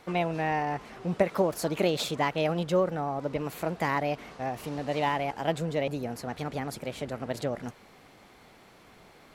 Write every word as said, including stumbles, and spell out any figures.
Come un, un percorso di crescita che ogni giorno dobbiamo affrontare eh, fino ad arrivare a raggiungere Dio, insomma piano piano si cresce giorno per giorno.